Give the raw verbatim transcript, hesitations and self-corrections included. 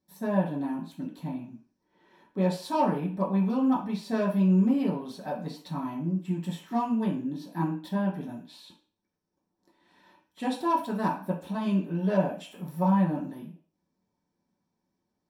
Third announcement came. We are sorry, but we will not be serving meals at this time due to strong winds and turbulence. Just after that, the plane lurched violently.